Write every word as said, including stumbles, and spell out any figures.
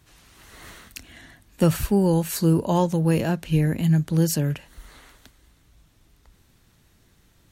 The fool flew all the way up here in a blizzard.